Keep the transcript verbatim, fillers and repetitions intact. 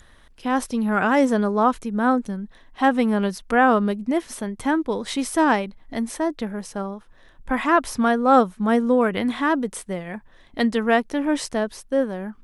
Casting her eyes on a lofty mountain, having on its brow a magnificent temple, she sighed, and said to herself, "Perhaps my love, my lord, inhabits there," and directed her steps thither.